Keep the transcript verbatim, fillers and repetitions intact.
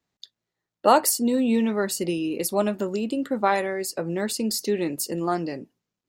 Bucks New University is one of the leading providers of nursing students in London.